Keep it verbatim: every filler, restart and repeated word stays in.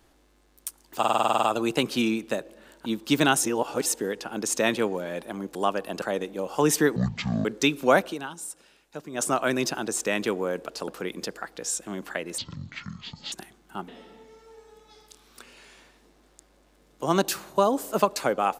Father, we thank you that you've given us the Holy Spirit to understand your word, and we love it and to pray that your Holy Spirit would do a deep work in us, helping us not only to understand your word, but to put it into practice. And we pray this in Jesus' name. Amen. Well, on the twelfth of October,